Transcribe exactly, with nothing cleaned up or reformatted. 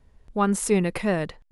One soon occurred.